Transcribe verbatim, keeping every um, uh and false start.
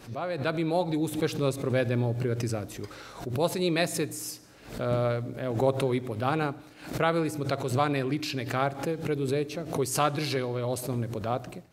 bave da bi mogli uspešno da sprovedemo privatizaciju. U poslednji mesec, evo gotovo i po dana, pravili smo takozvane lične karte preduzeća koji sadrže ove osnovne podatke.